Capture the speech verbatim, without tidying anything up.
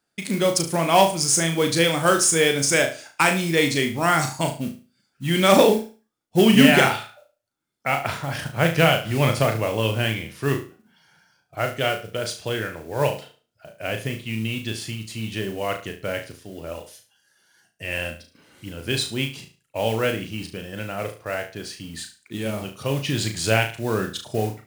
He can go to the front office the same way Jalen Hurts said and said, I need A J Brown. You know? Who you yeah. got? I, I, I got, you want to talk about low-hanging fruit. I've got the best player in the world. I, I think you need to see T J Watt get back to full health. And, you know, this week already he's been in and out of practice. He's, yeah. the coach's exact words, quote,